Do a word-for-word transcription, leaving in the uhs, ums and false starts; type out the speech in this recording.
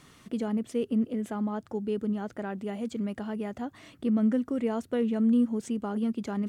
की जानिब से इन इल्ज़ामात को बेबुनियाद करार दिया है, जिनमें कहा गया था कि मंगल को रियाज पर यमनी हौसी बागियों की जानिब